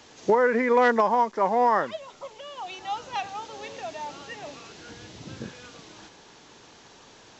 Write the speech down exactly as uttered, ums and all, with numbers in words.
Where did he learn to honk the horn? I don't know. He knows how to roll the window down too.